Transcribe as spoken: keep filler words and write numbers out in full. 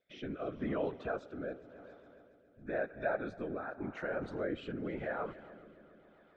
of the Old Testament, that that is the Latin translation we have.